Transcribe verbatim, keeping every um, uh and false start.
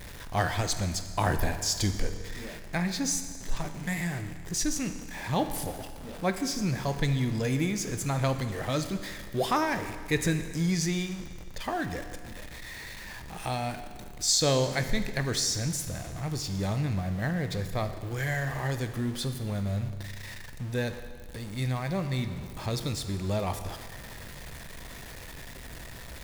our husbands are that stupid. Yeah. And I just thought, man, this isn't helpful. Yeah. Like, this isn't helping you ladies. It's not helping your husband. Why? It's an easy target. Uh, so I think ever since then, I was young in my marriage, I thought, where are the groups of women that, you know, I don't need husbands to be let off the